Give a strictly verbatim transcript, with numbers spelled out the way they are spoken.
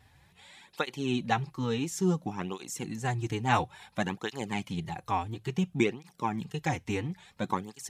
Vậy thì đám cưới xưa của Hà Nội sẽ diễn ra như thế nào? Và đám cưới ngày nay thì đã có những cái tiếp biến, có những cái cải tiến và có những cái sự